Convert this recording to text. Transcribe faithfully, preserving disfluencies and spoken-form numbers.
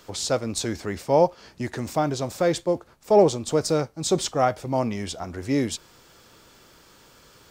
or seven two three four. You can find us on Facebook, follow us on Twitter and subscribe for more news and reviews.